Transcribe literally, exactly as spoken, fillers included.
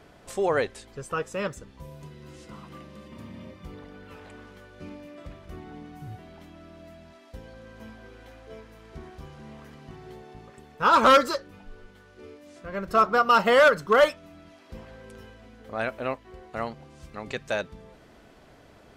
for it. Just like Samson. That hurts it. Not gonna talk about my hair. It's great. Well, I don't. I don't. I don't. I don't get that.